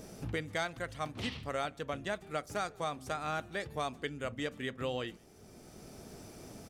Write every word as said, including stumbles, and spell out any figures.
เป็นการกระทำผิดพระราชบัญญัติรักษาความสะอาดและความเป็นระเบียบเรียบร้อย